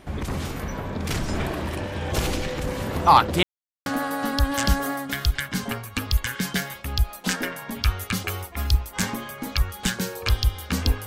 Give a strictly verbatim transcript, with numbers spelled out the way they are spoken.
Aw, damn.